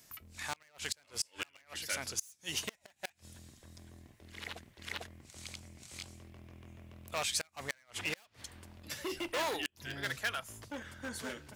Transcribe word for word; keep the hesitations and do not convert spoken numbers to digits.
How many electric centers? How many electric centers? Yeah. Electric center. I'm getting electric. Yep. Oh! We got a Kenneth. Sweet.